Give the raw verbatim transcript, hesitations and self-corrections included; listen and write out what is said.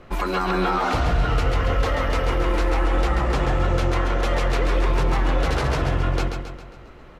Phenomenon.